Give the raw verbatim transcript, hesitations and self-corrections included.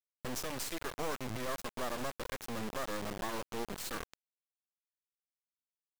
In some secret orgy, he also brought a lump of X-Men butter and a bottle of golden syrup.